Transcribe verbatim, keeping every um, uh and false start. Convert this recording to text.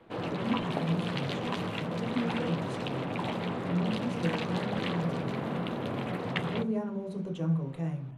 The animals of the jungle came.